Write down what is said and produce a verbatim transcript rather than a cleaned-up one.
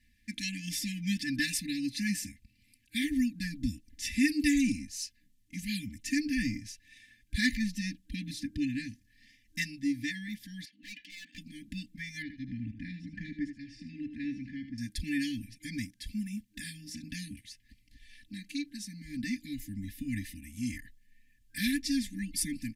I thought it was so much, and that's what I was chasing. I wrote that book ten days. You follow me? ten days. Packaged it, published it, put it out. In the very first weekend of my book being out, I bought a thousand copies. I sold a thousand copies at twenty dollars. I made twenty thousand dollars. Now keep this in mind, they offered me forty dollars for the year. I just wrote something